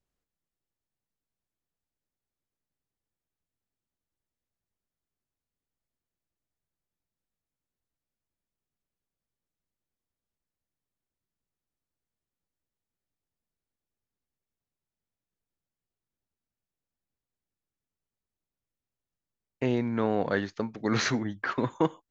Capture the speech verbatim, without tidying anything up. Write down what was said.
Eh, no, a ellos tampoco los ubico.